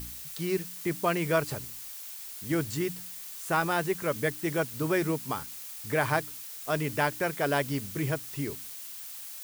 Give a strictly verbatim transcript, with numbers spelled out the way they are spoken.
किर टिप्पणी गर्छन्, यो जित सामाजिक र व्यक्तिगत दुवै रूपमा ग्राहक अनि डाक्टरका लागि बृहत् थियो।